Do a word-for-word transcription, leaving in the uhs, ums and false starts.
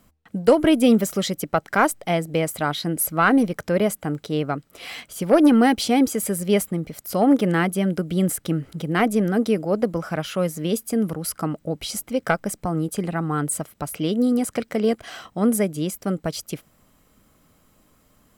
Добрый день, вы слушаете подкаст эс би эс Russian. С вами Виктория Станкеева. Сегодня мы общаемся с известным певцом Геннадием Дубинским. Геннадий многие годы был хорошо известен в русском обществе как исполнитель романсов. Последние несколько лет он задействован почти в